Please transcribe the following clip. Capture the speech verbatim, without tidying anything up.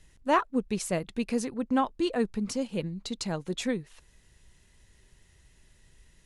That would be said because it would not be open to him to tell the truth.